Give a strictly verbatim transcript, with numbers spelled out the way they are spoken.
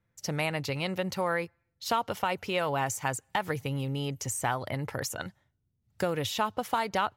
to managing inventory, Shopify P O S has everything you need to sell in person. Go to shopify dot